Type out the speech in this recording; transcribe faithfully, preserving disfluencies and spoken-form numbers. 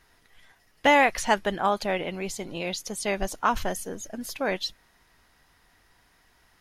Barracks have been altered in recent years to serve as offices and storage.